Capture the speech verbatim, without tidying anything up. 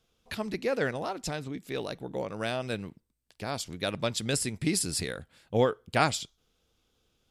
come together. And a lot of times we feel like we're going around and, gosh, we've got a bunch of missing pieces here. Or, gosh,